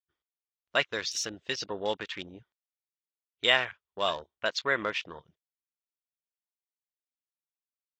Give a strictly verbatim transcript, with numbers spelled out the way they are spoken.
Like there's this invisible wall between you. Yeah, well, that's where emotional.